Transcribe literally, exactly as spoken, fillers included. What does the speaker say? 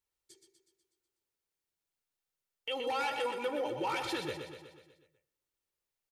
And why, number one, why should they?